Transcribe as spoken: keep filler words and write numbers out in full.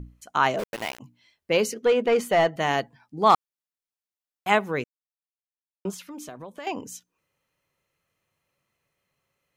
eye-opening. Basically, they said that love, everything, comes from several things.